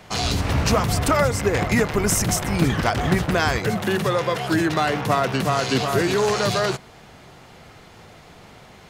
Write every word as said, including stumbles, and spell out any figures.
Drops Thursday, April sixteenth at midnight. And people have a free mind party, party, party. The universe.